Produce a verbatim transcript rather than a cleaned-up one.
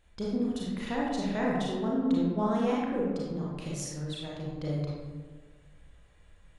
Did not occur to her to wonder why Edward did not kiss Rose Redding did.